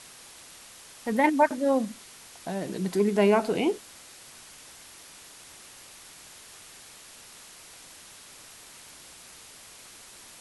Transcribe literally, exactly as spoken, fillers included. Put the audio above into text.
فده برضو. آه، بتقولي ضيعته ايه؟